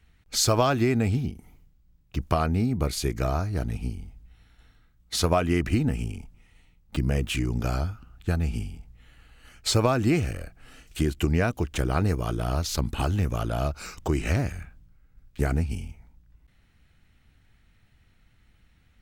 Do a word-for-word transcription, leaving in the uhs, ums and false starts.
सवाल ये नहीं कि पानी बरसेगा या नहीं, सवाल ये भी नहीं कि मैं जीऊंगा या नहीं। सवाल ये है कि इस दुनिया को चलाने वाला, संभालने वाला कोई है या नहीं।